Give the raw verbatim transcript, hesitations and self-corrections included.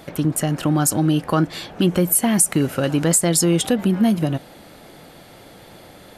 Centrum az Omékon, mintegy száz külföldi beszerző és több mint negyven